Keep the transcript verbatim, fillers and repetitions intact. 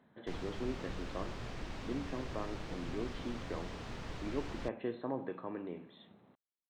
such as Rosemary Pleasanton, Lim Chong Pang and Yeo Chee Kiong, we hope to capture some of the common names.